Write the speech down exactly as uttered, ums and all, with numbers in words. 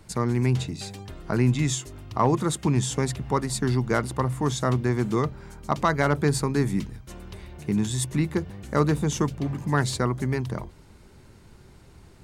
alimentícia. Além disso, há outras punições que podem ser julgadas para forçar o devedor a pagar a pensão devida. Quem nos explica é o defensor público Marcelo Pimentel.